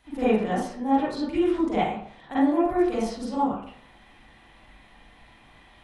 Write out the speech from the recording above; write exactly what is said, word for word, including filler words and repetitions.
favoured us in that it was a beautiful day, and the number of guests was large.